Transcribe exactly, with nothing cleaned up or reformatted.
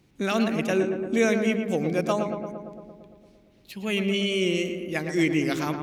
แล้วไหนจะเรื่องที่ผมจะต้องช่วยหนี้อย่างอื่นอีกอะครับ